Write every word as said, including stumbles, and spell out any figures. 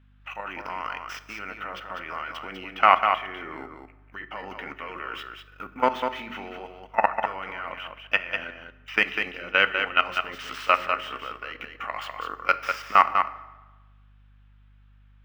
party lines, even across party lines. When you talk to Republican voters, most people aren't going out and thinking that everyone else needs to suffer so that they can prosper. That's not, not